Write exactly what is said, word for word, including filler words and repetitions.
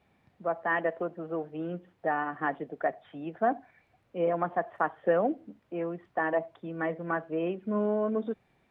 Boa tarde a todos os ouvintes da Rádio Educativa. É uma satisfação eu estar aqui mais uma vez no, no